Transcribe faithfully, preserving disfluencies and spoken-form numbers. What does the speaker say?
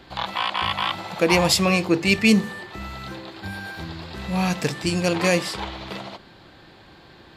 Apakah dia masih mengikuti Ipin? Wah, tertinggal guys.